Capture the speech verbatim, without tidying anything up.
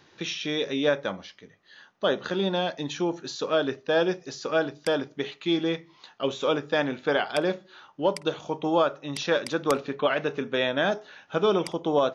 فيش اياتها مشكلة. طيب خلينا نشوف السؤال الثالث. السؤال الثالث بيحكي لي، او السؤال الثاني الفرع ألف، وضح خطوات إنشاء جدول في قاعدة البيانات. هذول الخطوات